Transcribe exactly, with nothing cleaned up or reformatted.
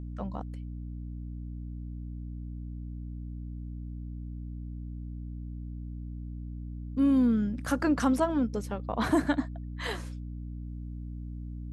것 같아. 음, 가끔 감상문도 적어.